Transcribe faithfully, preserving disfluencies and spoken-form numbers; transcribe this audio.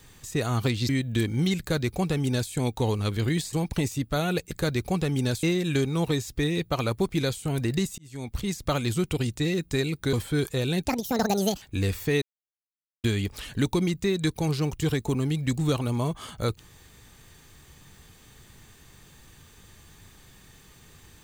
C'est enregistré de mille cas de contamination au coronavirus. Son principal cas de contamination est le non-respect par la population des décisions prises par les autorités telles que le feu et l'interdiction d'organiser les fêtes de deuil. Le comité de conjoncture économique du gouvernement euh,